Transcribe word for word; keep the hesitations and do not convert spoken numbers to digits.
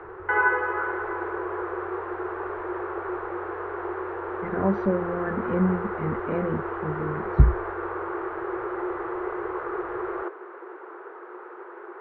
and also won Emmy and Annie Awards.